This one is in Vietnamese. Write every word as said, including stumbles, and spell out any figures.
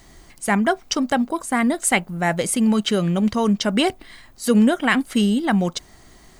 Giám đốc Trung tâm Quốc gia Nước sạch và Vệ sinh Môi trường Nông thôn cho biết, dùng nước lãng phí là một